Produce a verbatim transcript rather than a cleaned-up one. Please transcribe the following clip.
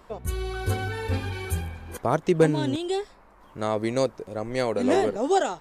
பார்த்திபன் நீங்க? நான் வினோத், ரம்யாவோட லவர். லவரா?